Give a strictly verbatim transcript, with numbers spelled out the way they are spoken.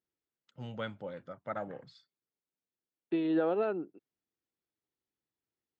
un buen poeta para vos? Y la verdad,